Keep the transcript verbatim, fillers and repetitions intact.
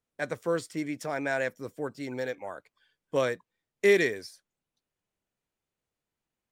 at the first T V timeout after the fourteen minute mark, but it is